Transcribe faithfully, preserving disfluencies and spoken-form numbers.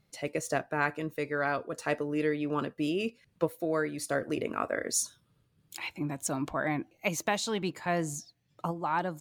take a step back and figure out what type of leader you want to be before you start leading others. I think that's so important, especially because a lot of